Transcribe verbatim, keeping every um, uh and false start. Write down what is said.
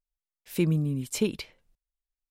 Femininitet.